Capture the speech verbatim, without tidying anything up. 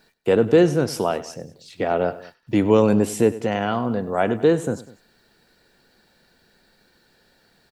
get a business license. You got to be willing to sit down and write a business